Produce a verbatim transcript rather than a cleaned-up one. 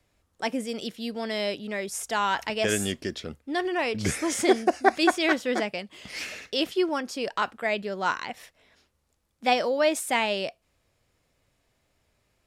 Like as in if you want to, you know, start, I guess. Get a new kitchen. No, no, no. Just listen. Be serious for a second. If you want to upgrade your life, they always say